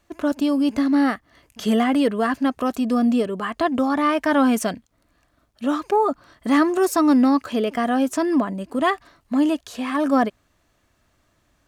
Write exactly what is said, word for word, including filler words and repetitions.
प्रतियोगितामा खेलाडीहरू आफ्ना प्रतिद्वन्द्वीहरूबाट डराएका रहेछन् र पो राम्रोसँग नखेलेका रहेछन् भन्ने कुरा मैले ख्याल गरेँ।